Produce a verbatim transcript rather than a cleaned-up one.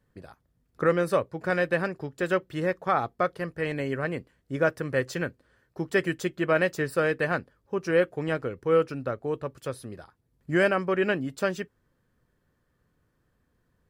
그러면서 북한에 대한 국제적 비핵화 압박 캠페인의 일환인 이 같은 배치는 국제규칙 기반의 질서에 대한 호주의 공약을 보여준다고 덧붙였습니다. 유엔 안보리는 이천십